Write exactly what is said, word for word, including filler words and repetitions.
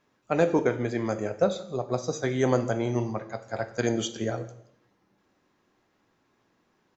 En èpoques més immediates, la plaça seguia mantenint un marcat caràcter industrial.